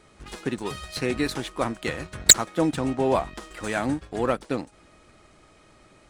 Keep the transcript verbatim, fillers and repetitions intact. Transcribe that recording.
그리고 세계 소식과 함께 각종 정보와 교양, 오락 등